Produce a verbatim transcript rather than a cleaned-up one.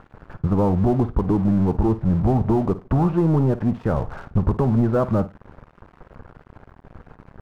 Звал Богу с подобными вопросами. Бог долго тоже ему не отвечал, но потом внезапно